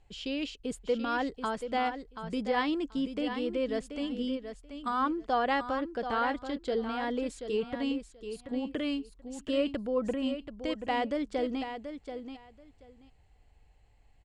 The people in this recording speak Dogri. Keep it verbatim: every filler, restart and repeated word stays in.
शेश इस्तेमाल आस्तै डिजाइन कीते गेदे रस्तें गी आमतौरै पर कतार च चलने आह्‌ले स्केटरें, स्कूटरें, स्केटबोर्डरें ते पैदल चलने